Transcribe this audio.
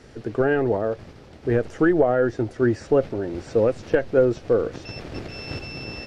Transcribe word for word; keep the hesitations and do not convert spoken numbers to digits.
at the ground wire, we have three wires and three slip rings. So let's check those first.